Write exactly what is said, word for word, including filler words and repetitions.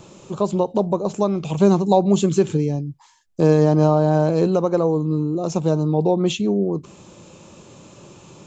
الخصم ده اتطبق اصلا انتوا حرفيا هتطلعوا بموسم صفر يعني. آه، يعني آه، الا بقى لو للاسف يعني الموضوع مشي